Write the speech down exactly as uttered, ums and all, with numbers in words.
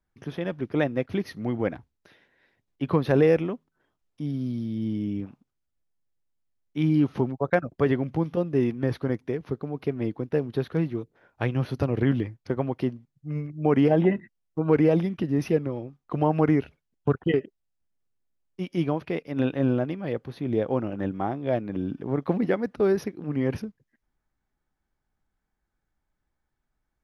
Incluso hay una película en Netflix muy buena. Y comencé a leerlo y, y fue muy bacano. Pues llegó un punto donde me desconecté, fue como que me di cuenta de muchas cosas y yo, ay no, eso es tan horrible. O sea, como que mm, moría alguien, moría alguien que yo decía, no, ¿cómo va a morir? Porque, y, y digamos que en el, en el anime había posibilidad, bueno, en el manga, en el, bueno, ¿cómo llame todo ese universo?